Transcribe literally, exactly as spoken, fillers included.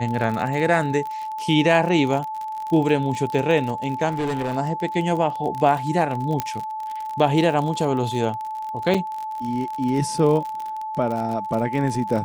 engranaje grande gira arriba, cubre mucho terreno. En cambio, el engranaje pequeño abajo va a girar mucho. Va a girar a mucha velocidad. ¿Ok? Y, y eso, ¿para, para qué necesitas?